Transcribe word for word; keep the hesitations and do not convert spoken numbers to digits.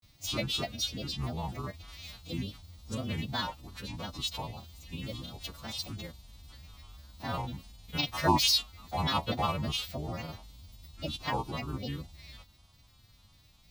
ten seconds feels no longer a limited bout. We're just about this tall. You get the ultra cracks in here. Um, that curse on Optibotimus for uh, his power glove review.